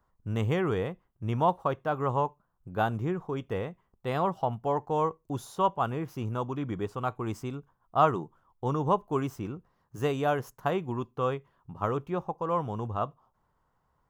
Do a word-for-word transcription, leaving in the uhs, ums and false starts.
নেহৰুৱে নিমখ সত্যাগ্ৰহক গান্ধীৰ সৈতে তেওঁৰ সম্পৰ্কৰ উচ্চ পানীৰ চিহ্ন বুলি বিবেচনা কৰিছিল আৰু অনুভৱ কৰিছিল যে ইয়াৰ স্থায়ী গুৰুত্বই ভাৰতীয়সকলৰ মনোভাৱ